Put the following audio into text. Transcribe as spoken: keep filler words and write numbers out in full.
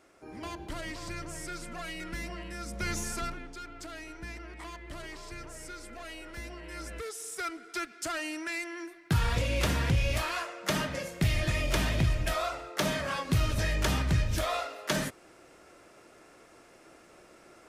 My patience is waning. Is this entertaining? My patience is waning. Is this entertaining? I, I, I got this feeling, yeah, you know, where I'm losing all control.